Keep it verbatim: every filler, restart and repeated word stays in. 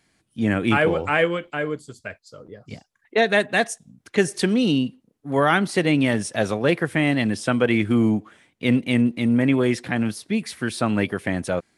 you know, equal. I would, I would, I would suspect so. Yes. Yeah. Yeah. That that's because to me, where I'm sitting as, as a Laker fan and as somebody who in, in, in many ways kind of speaks for some Laker fans out,